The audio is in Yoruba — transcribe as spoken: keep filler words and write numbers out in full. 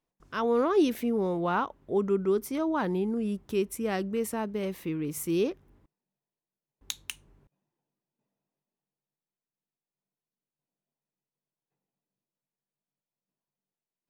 Àwòrán yìí fi hàn wá òdòdó tí ó wà nínú ike tí a gbé sábẹ́ fèrèsé.